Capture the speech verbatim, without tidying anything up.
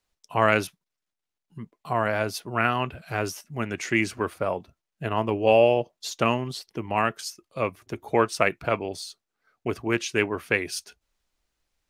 are as are as round as when the trees were felled, and on the wall stones the marks of the quartzite pebbles with which they were faced.